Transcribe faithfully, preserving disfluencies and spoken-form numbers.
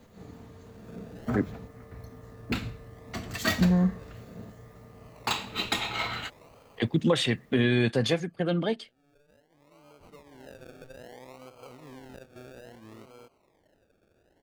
Non. Écoute, moi, je sais. Euh, T'as déjà vu Prison Break?